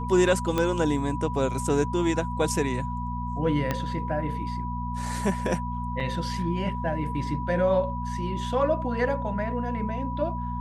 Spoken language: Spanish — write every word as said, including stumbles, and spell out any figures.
pudieras comer un alimento por el resto de tu vida, ¿cuál sería? Oye, eso sí está difícil. Eso sí está difícil, pero si solo pudiera comer un alimento,